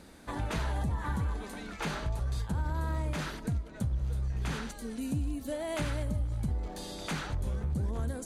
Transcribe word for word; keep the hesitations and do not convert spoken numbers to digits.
I can't believe it. I wanna